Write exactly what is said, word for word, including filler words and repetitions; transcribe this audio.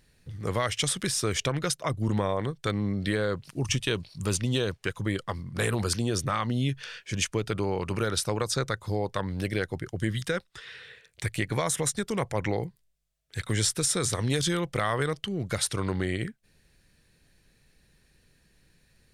Váš časopis Stammgast a Gurmán, ten je určitě ve Zlíně, jakoby, a nejenom ve Zlíně známý, že když půjdete do dobré restaurace, tak ho tam někde jakoby objevíte. Tak jak vás vlastně to napadlo, jakože jste se zaměřil právě na tu gastronomii